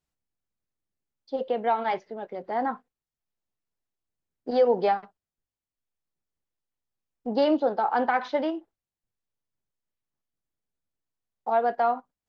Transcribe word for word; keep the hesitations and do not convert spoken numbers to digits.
ठीक है, brown ice cream रख लेता है ना। ये हो गया। गेम सुनता हूँ, अंताक्षरी। और बताओ।